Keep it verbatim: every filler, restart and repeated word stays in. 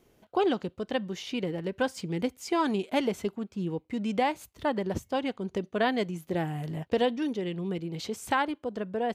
Quello che potrebbe uscire dalle prossime elezioni è l'esecutivo più di destra della storia contemporanea di Israele. Per raggiungere i numeri necessari potrebbero